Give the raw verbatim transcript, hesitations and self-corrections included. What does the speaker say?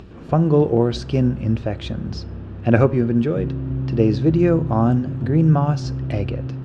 fungal or skin infections. And I hope you have enjoyed today's video on green moss agate.